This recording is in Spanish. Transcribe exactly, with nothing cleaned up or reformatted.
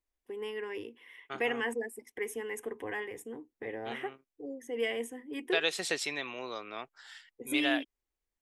muy negro y ver Ajá. más las expresiones corporales, ¿no? Pero, ajá, Ujú. sí, sería eso. ¿Y tú? Pero ese es el cine mudo, ¿no? Mira, Sí.